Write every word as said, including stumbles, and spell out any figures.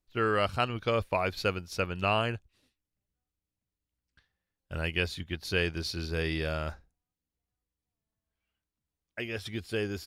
Mister Uh, Hanukkah five seven seven nine. And I guess you could say this is a, uh, I guess you could say this